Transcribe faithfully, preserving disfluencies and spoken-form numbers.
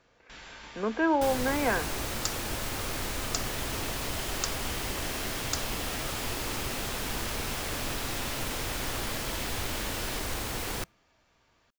Ну ты умная.